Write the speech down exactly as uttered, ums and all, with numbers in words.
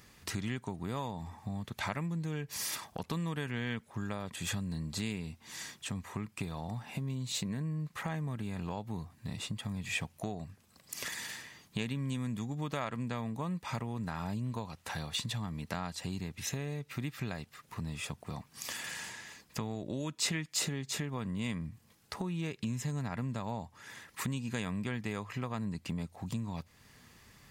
드릴 거고요. 어, 또 다른 분들 어떤 노래를 골라주셨는지 좀 볼게요. 혜민 씨는 프라이머리의 러브 네, 신청해 주셨고, 예림님은 누구보다 아름다운 건 바로 나인 것 같아요. 신청합니다. 제이레빗의 뷰티풀 라이프 보내주셨고요. 또 오칠칠칠 번님, 토이의 인생은 아름다워 분위기가 연결되어 흘러가는 느낌의 곡인 것